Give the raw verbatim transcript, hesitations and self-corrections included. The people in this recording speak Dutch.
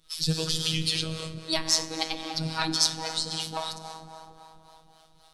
Ze hebben ook spiertjes ook. Ja, ze kunnen echt met hun handjes blijven ze die vlochten.